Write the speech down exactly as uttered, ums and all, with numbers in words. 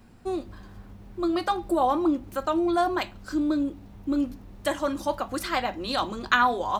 มึงไม่ต้องกลัวว่ามึงจะต้องเริ่มใหม่คือมึงมึงจะทนคบกับผู้ชายแบบนี้หรอมึงเอาหรอ